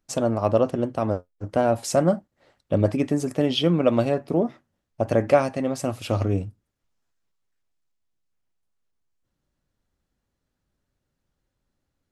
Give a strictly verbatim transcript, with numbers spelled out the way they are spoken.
مثلا العضلات اللي انت عملتها في سنة، لما تيجي تنزل تاني الجيم لما هي تروح هترجعها تاني مثلا في شهرين.